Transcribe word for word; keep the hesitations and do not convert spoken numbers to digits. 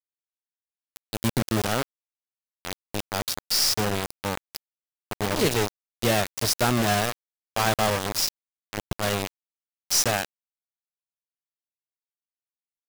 Really? Yeah, to stand there five hours and play set.